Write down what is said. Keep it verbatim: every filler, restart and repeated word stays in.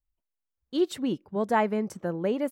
Each week, we'll dive into the latest